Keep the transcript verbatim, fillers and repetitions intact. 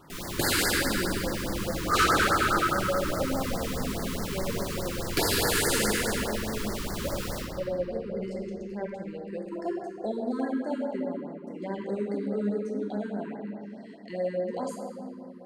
Online'da devam etti. Yani örgün öğretim ara verdi. Bu aslında